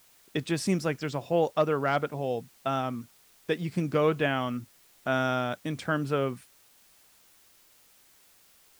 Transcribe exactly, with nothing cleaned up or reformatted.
it just seems like there's a whole other rabbit hole um, that you can go down uh, in terms of